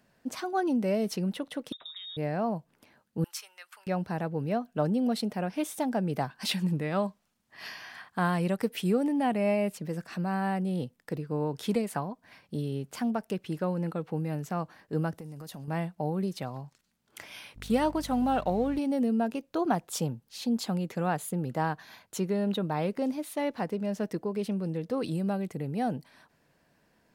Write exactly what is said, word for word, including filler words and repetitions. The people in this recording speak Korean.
창원인데 지금 촉촉해요. 운치 있는 풍경 바라보며 러닝머신 타러 헬스장 갑니다 하셨는데요. 아, 이렇게 비 오는 날에 집에서 가만히 그리고 길에서 이 창밖에 비가 오는 걸 보면서 음악 듣는 거 정말 어울리죠. 비하고 정말 어울리는 음악이 또 마침 신청이 들어왔습니다. 지금 좀 맑은 햇살 받으면서 듣고 계신 분들도 이 음악을 들으면